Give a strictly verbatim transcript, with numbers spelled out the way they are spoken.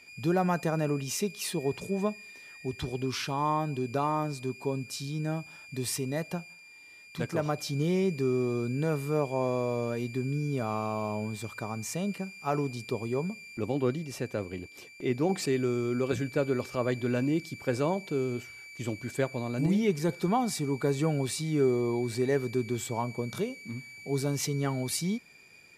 de la maternelle au lycée qui se retrouvent autour de chants, de danse, de comptines, de scénettes. Toute D'accord. la matinée, de neuf heures trente à onze heures quarante-cinq, à l'auditorium. Le vendredi dix-sept avril. Et donc, c'est le, le résultat de leur travail de l'année qu'ils présentent, euh, qu'ils ont pu faire pendant l'année? Oui, exactement. C'est l'occasion aussi euh, aux élèves de, de se rencontrer, mmh. aux enseignants aussi.